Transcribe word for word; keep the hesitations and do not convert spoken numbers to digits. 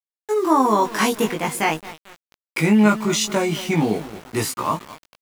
番号を書いてください。見学したい日もですか？